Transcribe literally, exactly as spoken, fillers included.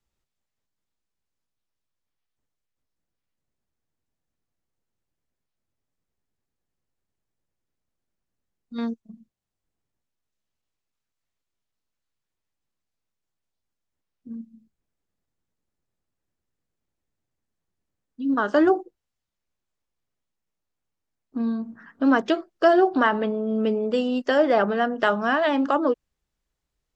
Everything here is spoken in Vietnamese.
Ừ. Ừ. Nhưng mà cái lúc ừ. Nhưng mà trước cái lúc mà mình mình đi tới đèo mười lăm tầng á, em có một